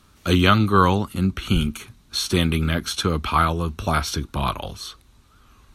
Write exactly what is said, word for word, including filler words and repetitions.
A young girl in pink standing next to a pile of plastic bottles.